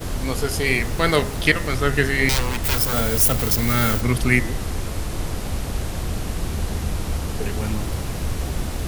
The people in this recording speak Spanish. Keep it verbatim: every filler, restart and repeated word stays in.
No sé si, bueno, quiero pensar que sí, esa, esa persona, Bruce Lee. Pero bueno.